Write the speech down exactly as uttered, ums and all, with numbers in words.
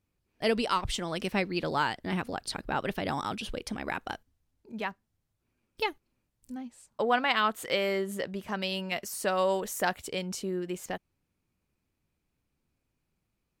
It'll be optional, like if I read a lot and I have a lot to talk about, but if I don't, I'll just wait till my wrap up. Yeah. Yeah. Nice. One of my outs is becoming so sucked into the special